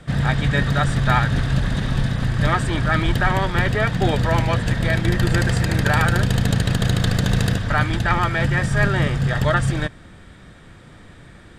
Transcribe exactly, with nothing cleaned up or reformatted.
aqui dentro da cidade. Então assim, pra mim tá uma média boa, pra uma moto que é mil e duzentas cilindradas, pra mim tá uma média excelente. Agora sim, né?